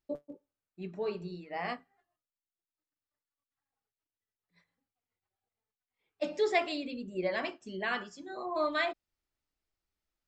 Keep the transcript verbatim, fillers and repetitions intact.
gli puoi dire e tu sai che gli devi dire, la metti là, dici no, ma è